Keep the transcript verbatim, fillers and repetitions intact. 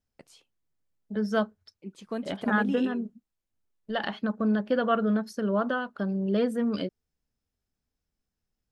بالظبط. انتي كنتي احنا بتعملي ايه؟ عندنا، لا احنا كنا كده برضو نفس الوضع، كان لازم